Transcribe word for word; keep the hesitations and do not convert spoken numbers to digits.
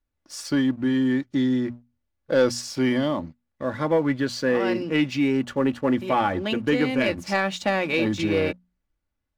C B E S C M. Or how about we just say On- A G A twenty twenty-five, yeah, the big LinkedIn, event. It's hashtag A G A.